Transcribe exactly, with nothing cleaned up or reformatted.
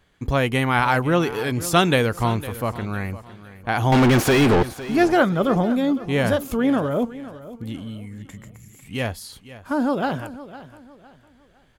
and play a game. I, I really, and Sunday they're calling for fucking rain at home against the Eagles. You guys got another home game? Yeah. Is that three in a row? Y- y- yes. How the hell that happened?